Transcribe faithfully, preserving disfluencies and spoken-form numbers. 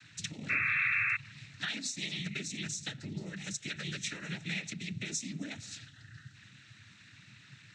I've seen the busiest that the Lord has given the children of man to be busy with.